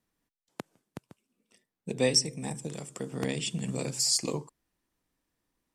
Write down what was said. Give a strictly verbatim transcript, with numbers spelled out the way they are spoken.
The basic method of preparation involves slow cooking.